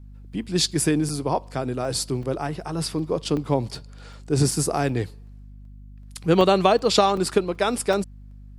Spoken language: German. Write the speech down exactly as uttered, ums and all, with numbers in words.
Biblisch gesehen ist es überhaupt keine Leistung, weil eigentlich alles von Gott schon kommt. Das ist das eine. Wenn wir dann weiterschauen, das können wir ganz, ganz